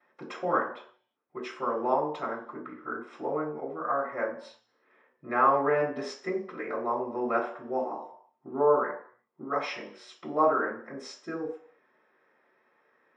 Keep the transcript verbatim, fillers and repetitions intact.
The torrent, which for a long time could be heard flowing over our heads, now ran distinctly along the left wall, roaring, rushing, spluttering, and still